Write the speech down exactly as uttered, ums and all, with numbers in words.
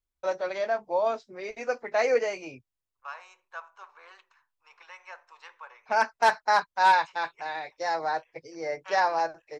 पता चल गया ना बॉस, मेरी तो पिटाई हो जाएगी। भाई तब तो बेल्ट निकलेंगे, तुझे पड़ेगा। क्या बात कही है, क्या बात कही